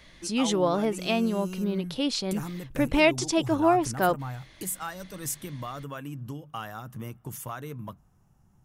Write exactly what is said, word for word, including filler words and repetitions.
As usual, his annual communication, prepared to take a horoscope.